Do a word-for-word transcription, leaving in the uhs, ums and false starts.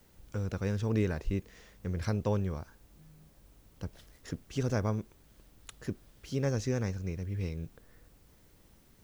เออแต่ก็ยังโชคดีแหละที่ยังเป็นขั้นต้นอยู่อะแต่คือพี่เข้าใจว่าคือพี่น่าจะเชื่อในสักนิดนะพี่เพลง